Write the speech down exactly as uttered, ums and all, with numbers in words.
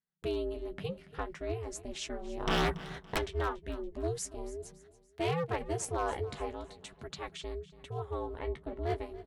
Being in the pink country, as they surely are, and not being blueskins, they are by this law entitled to protection, to a home and good living.